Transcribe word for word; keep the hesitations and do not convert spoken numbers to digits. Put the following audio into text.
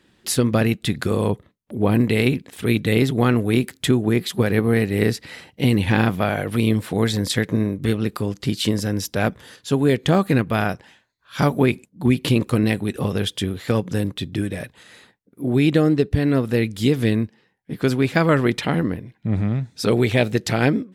somebody to go one day, three days, one week, two weeks, whatever it is, and have uh, reinforcing certain biblical teachings and stuff. So we're talking about how we, we can connect with others to help them to do that. We don't depend on their giving because we have our retirement. Mm-hmm. So we have the time.